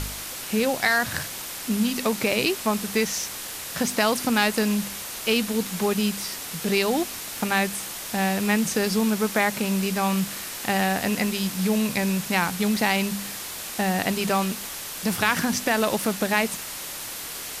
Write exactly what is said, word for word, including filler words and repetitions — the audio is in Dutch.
heel erg niet oké. Okay, want het is gesteld vanuit een able-bodied bril. Vanuit uh, mensen zonder beperking die dan uh, en, en die jong, en, ja, jong zijn uh, en die dan de vraag gaan stellen of we bereid